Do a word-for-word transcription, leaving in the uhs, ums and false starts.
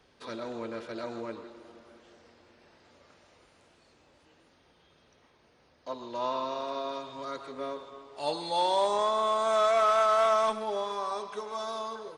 فالأول فالأول الله أكبر الله أكبر.